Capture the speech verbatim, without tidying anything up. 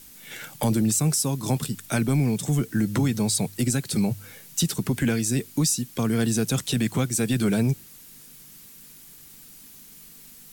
En deux mille cinq sort Grand Prix, album où l'on trouve Le beau et dansant exactement, titre popularisé aussi par le réalisateur québécois Xavier Dolan.